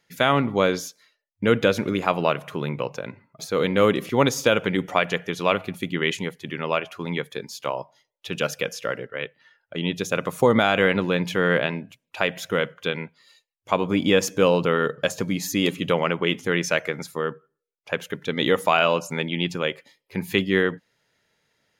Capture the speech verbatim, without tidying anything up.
found was Node doesn't really have a lot of tooling built in. So in Node, if you want to set up a new project, there's a lot of configuration you have to do and a lot of tooling you have to install to just get started, right? You need to set up a formatter and a linter and TypeScript and probably E S build or S W C if you don't want to wait thirty seconds for TypeScript to emit your files. And then you need to like configure